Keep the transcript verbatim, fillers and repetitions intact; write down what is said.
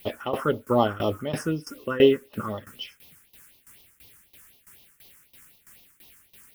by Alfred Breyer of Messrs. Leigh and Orange.